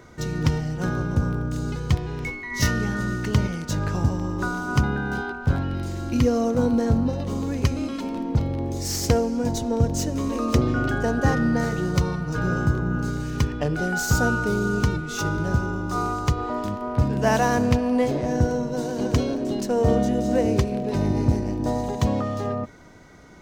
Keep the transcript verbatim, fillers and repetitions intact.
You're a memory, so much more to me than that night long ago. And there's something you should know that I never told you, baby.